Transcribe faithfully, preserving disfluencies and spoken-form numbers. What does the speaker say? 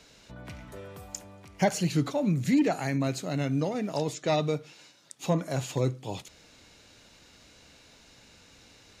Herzlich willkommen wieder einmal zu einer neuen Ausgabe von Erfolg braucht